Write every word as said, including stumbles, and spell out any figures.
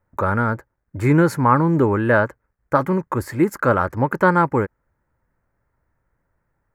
दुकानांत जिनस मांडून दवरल्यात तातूंत कसलीच कलात्मकता ना पळय.